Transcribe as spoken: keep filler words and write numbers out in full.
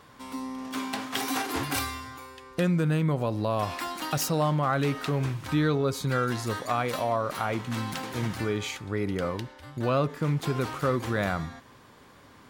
In the name of Allah. Assalamu alaikum, dear listeners of I R I B English Radio. Welcome to the program.